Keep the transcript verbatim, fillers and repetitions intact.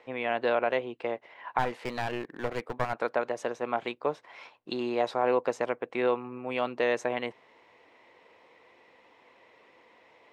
y millones de dólares y que al final los ricos van a tratar de hacerse más ricos, y eso es algo que se ha repetido muy onde veces en